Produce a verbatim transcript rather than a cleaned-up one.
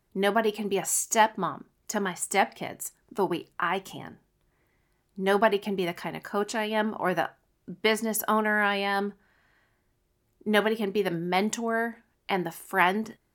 Nobody can be a stepmom to my stepkids the way I can. Nobody can be the kind of coach I am or the business owner I am. Nobody can be the mentor and the friend